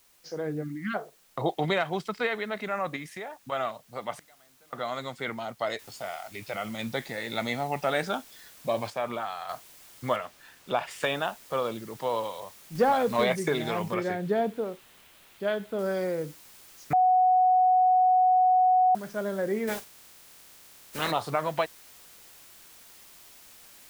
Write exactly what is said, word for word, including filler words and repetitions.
Ser ella obligada. Ju mira, justo estoy viendo aquí una noticia, bueno, pues, básicamente lo acaban de confirmar, pare o sea, literalmente que en la misma fortaleza va a pasar la bueno, la cena, pero del grupo, Ya bueno, no esto voy a es decir el grupo, indignante, pero sí. Irán, ya esto ya esto es me sale en la herida. No, no, es una compañía